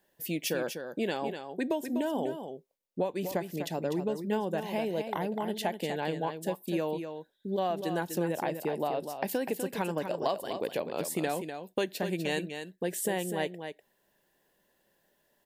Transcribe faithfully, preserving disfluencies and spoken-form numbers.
future, future you, know, you know, we both, we both know, know what we expect what from each other. We both we know that, hey, like, I want to check in, I want to feel loved, and that's the way that I feel loved. I feel like it's like kind of like a love language almost, you know, like checking in, like saying like,